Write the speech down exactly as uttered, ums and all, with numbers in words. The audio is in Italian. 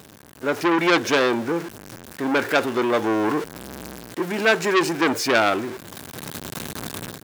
la teoria gender, il mercato del lavoro, i villaggi residenziali.